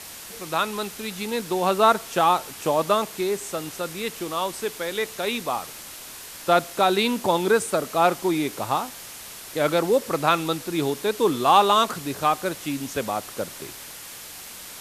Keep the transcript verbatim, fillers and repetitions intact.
प्रधानमंत्री जी ने दो हज़ार चौदह के संसदीय चुनाव से पहले कई बार तत्कालीन कांग्रेस सरकार को ये कहा कि अगर वो प्रधानमंत्री होते तो लाल आंख दिखाकर चीन से बात करते।